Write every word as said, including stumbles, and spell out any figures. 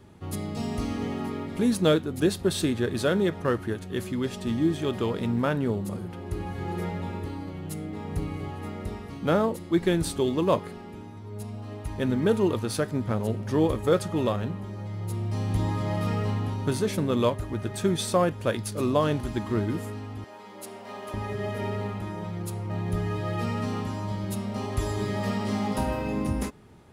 Please note that this procedure is only appropriate if you wish to use your door in manual mode. Now we can install the lock. In the middle of the second panel, draw a vertical line. Position the lock with the two side plates aligned with the groove.